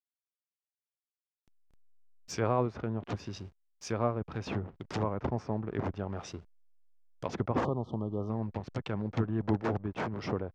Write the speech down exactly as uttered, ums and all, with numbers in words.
C'est rare de se réunir tous ici. C'est rare et précieux de pouvoir être ensemble et vous dire merci. Parce que parfois dans son magasin, on ne pense pas qu'à Montpellier, Beaubourg, Béthune ou Cholet.